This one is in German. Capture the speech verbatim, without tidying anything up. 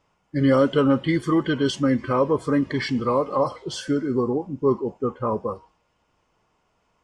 Eine Alternativroute des Main-Tauber-Fränkischen Radachters führt über Rothenburg ob der Tauber.